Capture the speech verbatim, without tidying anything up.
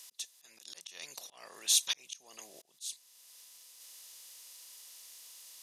and the Ledger Enquirer's Page One Awards.